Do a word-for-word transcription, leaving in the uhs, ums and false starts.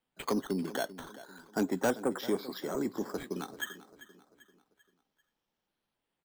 com sindicats, entitats d'acció social i professionals.